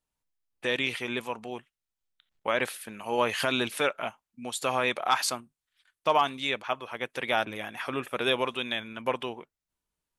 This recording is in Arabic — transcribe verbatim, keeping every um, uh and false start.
تاريخي ليفربول، وعرف ان هو يخلي الفرقه مستواها يبقى احسن. طبعا دي برضه حاجات ترجع ل- يعني حلول فرديه برضه، ان ان برضه